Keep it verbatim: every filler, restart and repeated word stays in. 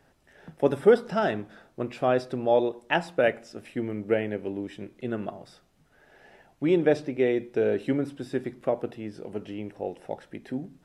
For the first time, one tries to model aspects of human brain evolution in a mouse. We investigate the human-specific properties of a gene called F O X P two